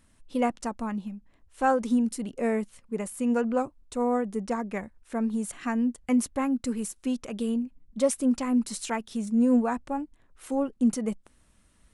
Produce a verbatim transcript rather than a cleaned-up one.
He leapt upon him, felled him to the earth with a single blow, tore the dagger from his hand, and sprang to his feet again, just in time to strike his new weapon full into the